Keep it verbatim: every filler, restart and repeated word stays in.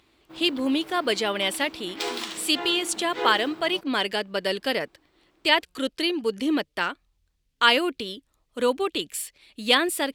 ही भूमिका बजावण्यासाठी C P एसच्या पारंपरिक मार्गात बदल करत त्यात कृत्रिम बुद्धिमत्ता, आय ओ टी, रोबोटिक्स यांसारख्या